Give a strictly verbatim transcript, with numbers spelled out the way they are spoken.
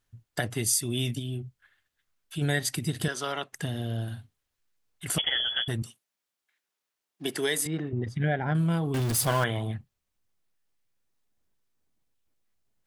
بتاعت السويدي. في مدارس كتير كده ظهرت آه، الفترة اللي فاتت دي، بتوازي الثانوية العامة والصنايع يعني.